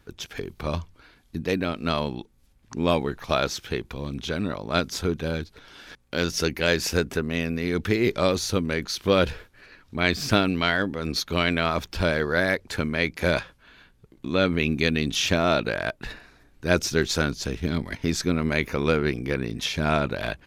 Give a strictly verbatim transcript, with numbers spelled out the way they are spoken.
rich people. They don't know lower class people in general. That's who does. As a guy said to me in the U P, also makes blood. My son Marvin's going off to Iraq to make a living getting shot at. That's their sense of humor. He's going to make a living getting shot at.